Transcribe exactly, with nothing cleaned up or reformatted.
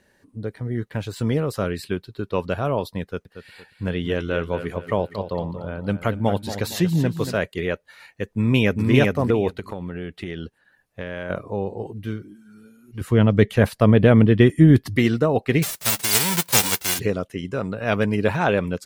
Då kan vi ju kanske summera oss här i slutet av det här avsnittet när det gäller vad vi har pratat om. Den pragmatiska synen på säkerhet. Ett medvetande återkommer du till. Och, och du, du får gärna bekräfta med det, men det är det utbilda och riskhantering du kommer till hela tiden. Även i det här ämnet.